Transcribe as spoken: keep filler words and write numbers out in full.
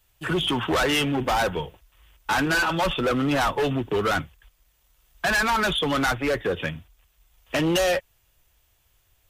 Christopher aye mu Bible ana Muslim ni a o mu Quran ana na na so mo na se ya kyeresen enne